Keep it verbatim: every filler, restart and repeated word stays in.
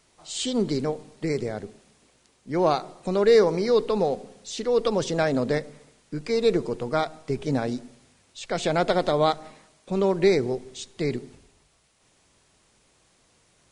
真理の霊である。世はこの霊を見ようとも知ろうともしないので受け入れることができない。しかしあなた方はこの霊を知っている。